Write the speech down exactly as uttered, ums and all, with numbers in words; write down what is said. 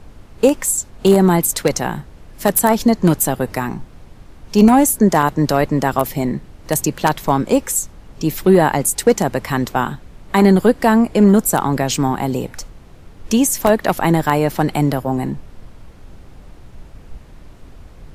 X, ehemals Twitter, verzeichnet Nutzerrückgang. Die neuesten Daten deuten darauf hin, dass die Plattform X, die früher als Twitter bekannt war, einen Rückgang im Nutzerengagement erlebt. Dies folgt auf eine Reihe von Änderungen.